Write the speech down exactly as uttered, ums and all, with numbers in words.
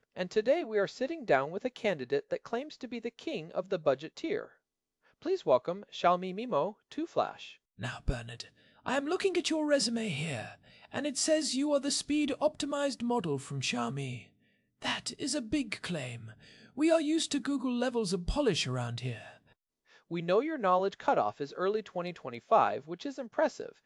And today we are sitting down with a candidate that claims to be the king of the budgeteer. Please welcome Xiaomi Mimo to Flash. Now, Bernard, I am looking at your resume here, and it says you are the speed-optimized model from Xiaomi. That is a big claim. We are used to Google levels of polish around here. We know your knowledge cutoff is early twenty twenty-five, which is impressive,